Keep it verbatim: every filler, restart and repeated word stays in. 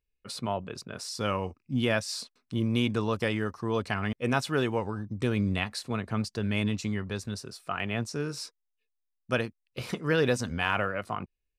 small business. So yes, you need to look at your accrual accounting. And that's really what we're doing next when it comes to managing your business's finances. But it, it really doesn't matter if on